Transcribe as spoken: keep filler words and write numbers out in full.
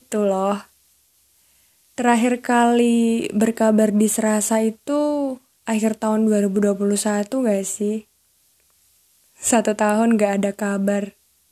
Itu loh. Terakhir kali berkabar di Serasa itu akhir tahun dua ribu dua puluh satu gak sih? Satu tahun gak ada kabar.